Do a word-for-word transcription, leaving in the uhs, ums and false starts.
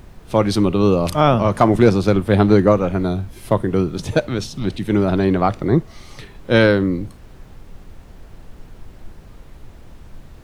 For ligesom at, du ved, at, ah. at kamuflere sig selv, for han ved godt, at han er fucking død, hvis, er, hvis, hvis de finder ud af, at han er en af vagterne, ikke? Øhm.